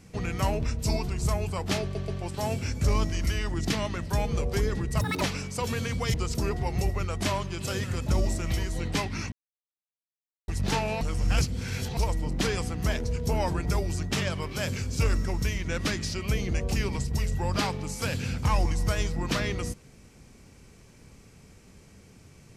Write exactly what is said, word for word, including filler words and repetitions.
And on two or three songs I won't postpone, cause the lyrics coming from the very top. So many ways the script of moving the tongue, you take a dose and listen close. Strong as a hash, hustlers, players and match, foreign nose and Cadillac, serve codeine that makes you lean and kill the sweets brought out the set. All these things remain the same.